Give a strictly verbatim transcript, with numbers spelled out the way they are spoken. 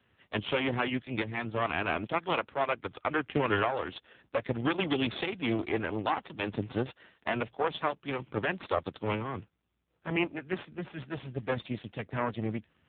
and show you how you can get hands-on. And I'm talking about a product that's under two hundred dollars that could really, really save you in lots of instances, and of course help you know prevent stuff that's going on. I mean, this this is this is the best use of technology. Maybe